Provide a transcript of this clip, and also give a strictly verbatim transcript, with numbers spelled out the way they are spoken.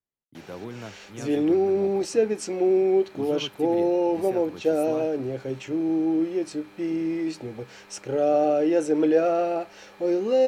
І довольно звільнюся від смутку важкого мовчання, хай чує цю пісню безкрая земля. Ой,